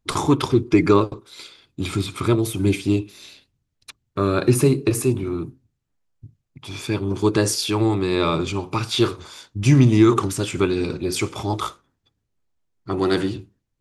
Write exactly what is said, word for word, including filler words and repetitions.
trop trop de dégâts. Il faut vraiment se méfier. Euh, essaye, essaye de, de faire une rotation, mais euh, genre partir du milieu, comme ça tu vas les, les surprendre, à mon avis.